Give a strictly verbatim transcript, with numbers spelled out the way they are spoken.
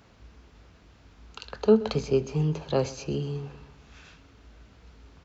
кто президент в россии